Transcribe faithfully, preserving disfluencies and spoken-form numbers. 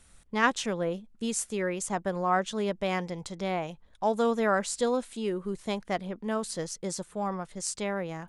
Naturally, these theories have been largely abandoned today, although there are still a few who think that hypnosis is a form of hysteria.